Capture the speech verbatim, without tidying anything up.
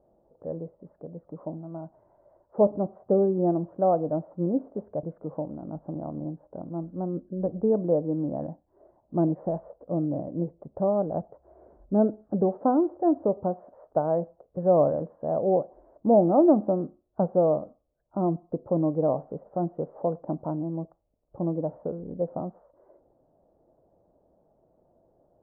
realistiska diskussionerna fått något större genomslag i de feministiska diskussionerna som jag minns det. Men, men det blev ju mer manifest under nittiotalet. Men då fanns det en så pass stark rörelse, och många av dem som, alltså antipornografiskt, fanns ju folkkampanjen mot pornografi, det fanns